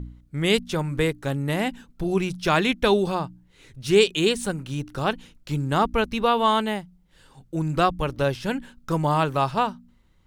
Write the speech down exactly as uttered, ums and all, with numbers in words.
में चंभे कन्नै पूरी चाल्ली टऊ हा जे एह् संगीतकार किन्ना प्रतिभावान ऐ। उं'दा प्रदर्शन कमाल दा हा।